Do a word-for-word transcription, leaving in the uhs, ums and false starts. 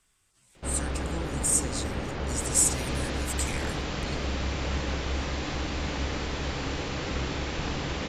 Surgical incision is the standard of care.